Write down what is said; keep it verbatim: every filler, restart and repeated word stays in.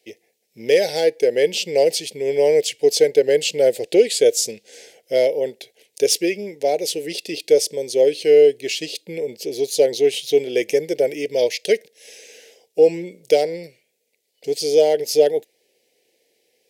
die Mehrheit der Menschen, neunzig, neunundneunzig Prozent der Menschen einfach durchsetzen. Und deswegen war das so wichtig, dass man solche Geschichten und sozusagen solch, so eine Legende dann eben auch strickt, um dann sozusagen zu sagen, okay,